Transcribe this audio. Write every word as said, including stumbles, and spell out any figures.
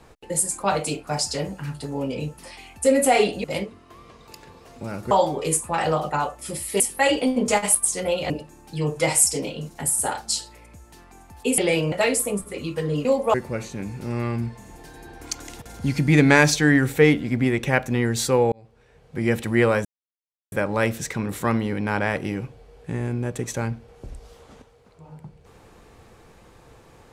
This is quite a deep question, I have to warn you. Timotei, you've been. Wow. Role is quite a lot about fulfilling fate and destiny and your destiny as such. Is those things that you believe. Your role. Great question. Um, you could be the master of your fate, you could be the captain of your soul, but you have to realize that life is coming from you and not at you, and that takes time.